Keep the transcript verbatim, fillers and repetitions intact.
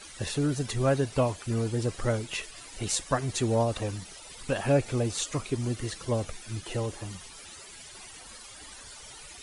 As soon as the two-headed dog knew of his approach, he sprang toward him, but Hercules struck him with his club and killed him.